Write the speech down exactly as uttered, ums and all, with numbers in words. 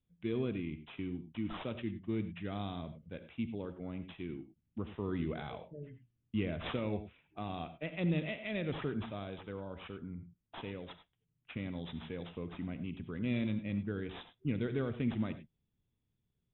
ability to do such a good job that people are going to refer you out. Yeah. So, uh, and then, and at a certain size, there are certain sales channels and sales folks you might need to bring in, and, and various, you know, there, there are things you might